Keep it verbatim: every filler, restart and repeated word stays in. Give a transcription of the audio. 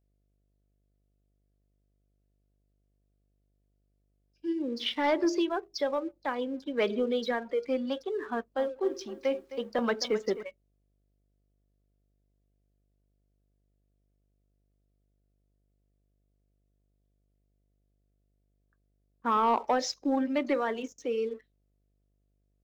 हुँ, शायद उसी वक़्त जब हम टाइम की वैल्यू नहीं जानते थे, लेकिन हर पल को जीते एकदम अच्छे से थे। हाँ, और स्कूल में दिवाली सेल